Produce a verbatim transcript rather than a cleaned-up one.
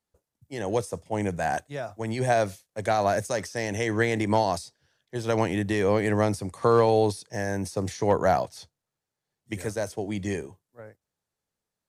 you know, what's the point of that? Yeah. When you have a guy like, it's like saying, hey, Randy Moss, here's what I want you to do. I want you to run some curls and some short routes because yeah. that's what we do. Right.